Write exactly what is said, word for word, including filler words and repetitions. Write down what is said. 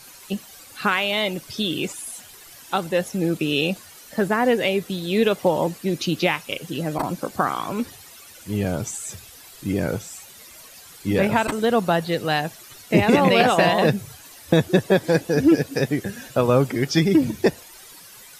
high-end piece of this movie, because that is a beautiful Gucci jacket he has on for prom. Yes. Yes. Yes. They had a little budget left. They had a little. Hello, Gucci.